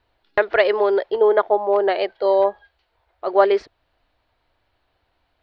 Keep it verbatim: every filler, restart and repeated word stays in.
Siyempre imuna inuna ko muna ito, pagwalis